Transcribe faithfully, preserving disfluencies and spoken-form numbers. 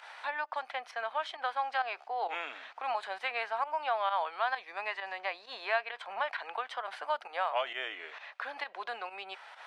한류 콘텐츠는 훨씬 더 성장했고 음. 그리고 뭐 전 세계에서 한국 영화 얼마나 유명해졌느냐 이 이야기를 정말 단골처럼 쓰거든요. 아, 예, 예. 그런데 모든 농민이